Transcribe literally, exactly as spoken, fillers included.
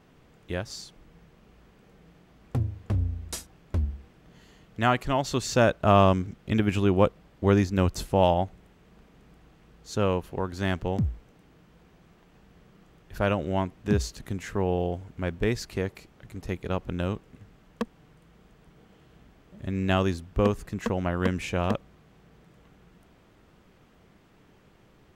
Yes. Now I can also set um, individually what where these notes fall. So, for example, if I don't want this to control my bass kick, I can take it up a note. And now these both control my rim shot.